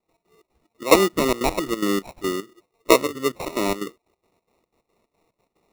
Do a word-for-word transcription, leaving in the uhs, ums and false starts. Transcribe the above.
One can imagine these two, but it would stand